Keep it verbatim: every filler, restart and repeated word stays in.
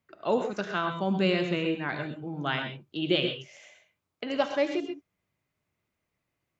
over te gaan van B H V naar een online idee. En ik dacht, weet je,